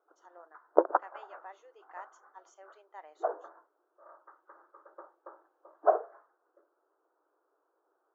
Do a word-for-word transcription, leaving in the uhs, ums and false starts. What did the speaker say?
Barcelona, que veia perjudicats els seus interessos.